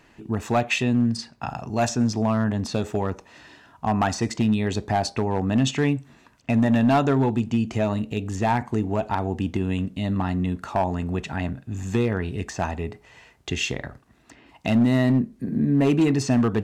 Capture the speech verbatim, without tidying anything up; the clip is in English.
reflections, uh, lessons learned, and so forth on my sixteen years of pastoral ministry. And then another will be detailing exactly what I will be doing in my new calling, which I am very excited to share. And then maybe in December, but